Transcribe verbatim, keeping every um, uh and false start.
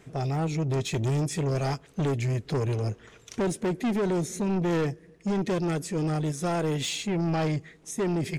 apanajul decidenților, a legiuitorilor. Perspectivele sunt de internaționalizare și mai semnificative.